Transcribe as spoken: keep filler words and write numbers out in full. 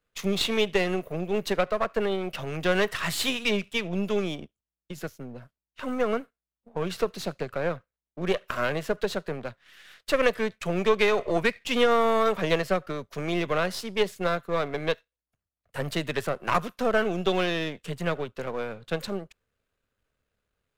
중심이 되는 공동체가 떠받드는 경전을 다시 읽기 운동이 있었습니다. 혁명은 어디서부터 시작될까요? 우리 안에서부터 시작됩니다. 최근에 그 종교개혁 오백 주년 관련해서 그 국민일보나 씨비에스나 그와 몇몇 단체들에서 나부터라는 운동을 개진하고 있더라고요. 전 참